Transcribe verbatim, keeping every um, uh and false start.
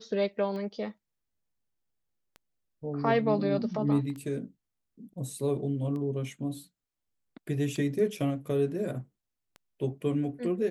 sürekli onunki. Vallahi Kayboluyordu falan. Melike asla onlarla uğraşmaz. Bir de şeydi ya, Çanakkale'de ya. Doktor Hı. moktor da